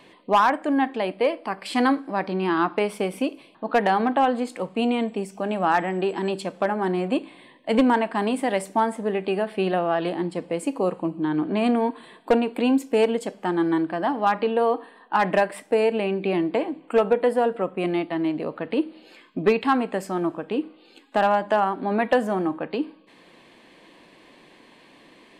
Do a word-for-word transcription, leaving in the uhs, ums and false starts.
వాడుతున్నట్లయితే తక్షణం వాటిని ఆపేసేసి ఒక డర్మటాలజిస్ట్ ఒపీనియన్ తీసుకొని వాడండి అని చెప్పడం అనేది ఇది మన కనీస రెస్పాన్సిబిలిటీగా ఫీల్ అవ్వాలి అని చెప్పేసి కోరుకుంటున్నాను. నేను కొన్ని క్రీమ్స్ పేర్లు చెప్తానన్నాను కదా, వాటిల్లో ఆ డ్రగ్స్ పేర్లు ఏంటి అంటే క్లోబెటజోల్ ప్రొపియనేట్ అనేది ఒకటి, బీటామిథసోన్ ఒకటి, తర్వాత మొమెటజోన్ ఒకటి,